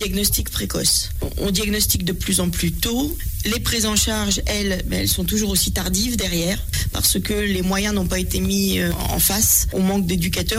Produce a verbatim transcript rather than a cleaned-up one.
Diagnostic précoce. On diagnostique de plus en plus tôt. Les prises en charge, elles, elles sont toujours aussi tardives derrière parce que les moyens n'ont pas été mis en face. On manque d'éducateurs.